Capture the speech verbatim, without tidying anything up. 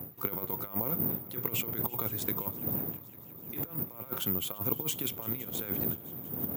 κρεβατοκάμαρα και προσωπικό καθιστικό. Ήταν παράξενος άνθρωπος και σπανίως έβγαινε.